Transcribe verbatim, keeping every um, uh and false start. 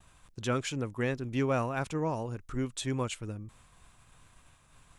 The junction of Grant and Buell, after all, had proved too much for them.